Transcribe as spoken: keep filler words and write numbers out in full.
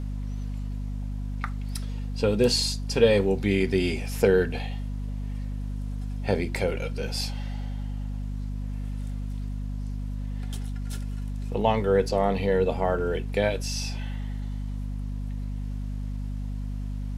So this today will be the third heavy coat of this. The longer it's on here, the harder it gets.